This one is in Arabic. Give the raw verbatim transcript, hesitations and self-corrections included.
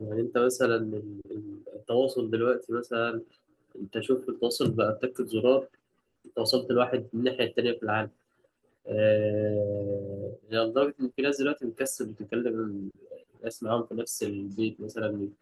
يعني انت مثلا ال- ال- التواصل دلوقتي مثلا، انت شوف التواصل بقى بتكة زرار، انت وصلت لواحد من الناحية التانية في العالم. آه يعني لدرجة إن في ناس دلوقتي بتكسل بتتكلم ناس معاهم في نفس البيت مثلا،